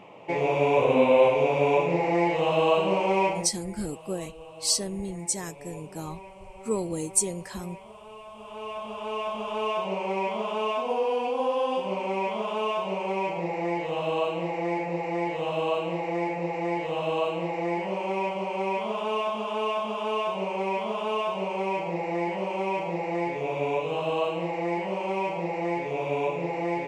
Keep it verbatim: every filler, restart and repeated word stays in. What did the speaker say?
诚可贵，生命价更高。若为健康，